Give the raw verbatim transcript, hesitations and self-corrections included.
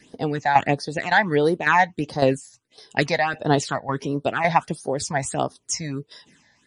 and without exercise. And I'm really bad because I get up and I start working, but I have to force myself to